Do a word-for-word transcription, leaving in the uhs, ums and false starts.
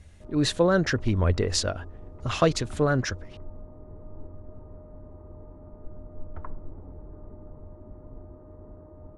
It was philanthropy, my dear sir, the height of philanthropy.